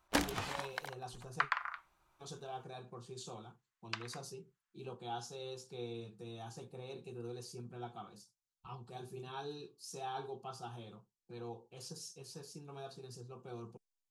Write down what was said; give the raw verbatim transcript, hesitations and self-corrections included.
eh, la sustancia no se te va a crear por sí sola cuando es así, y lo que hace es que te hace creer que te duele siempre la cabeza, aunque al final sea algo pasajero, pero ese, ese síndrome de abstinencia es lo peor